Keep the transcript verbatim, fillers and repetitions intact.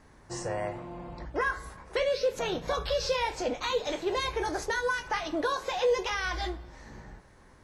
Say. Ross, finish your tea, tuck your shirt in, eh? And if you make another smell like that, you can go sit in the garden.